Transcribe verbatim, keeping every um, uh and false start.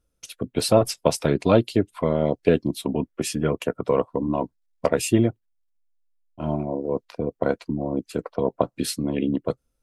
подписаться, поставить лайки. В пятницу будут посиделки, о которых вы много просили. Вот, поэтому те, кто подписаны или не подписаны,